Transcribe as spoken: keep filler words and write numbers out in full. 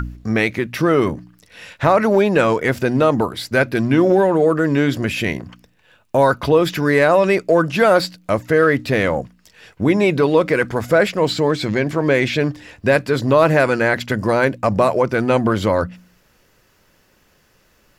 make it true. How do we know if the numbers that the New World Order news machine are close to reality or just a fairy tale? We need to look at a professional source of information that does not have an axe to grind about what the numbers are.